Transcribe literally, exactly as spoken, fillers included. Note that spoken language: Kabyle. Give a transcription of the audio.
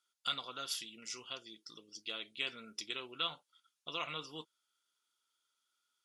Aneɣlaf yemjuhad yeṭṭleb deg iɛeggalen n tegrawla ad ruḥen ad voten.